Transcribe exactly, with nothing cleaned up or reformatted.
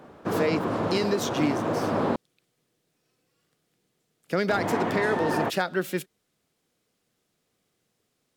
faith in this Jesus. Coming back to the parables of chapter fifteen.